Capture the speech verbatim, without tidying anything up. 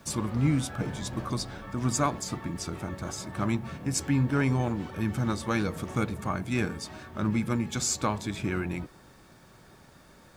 sort of news pages because the results have been so fantastic. I mean, it's been going on in Venezuela for thirty-five years, and we've only just started here in England.